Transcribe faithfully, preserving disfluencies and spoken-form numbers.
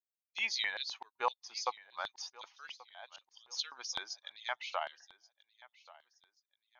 These units were built to supplement the First Net services in Hampshire.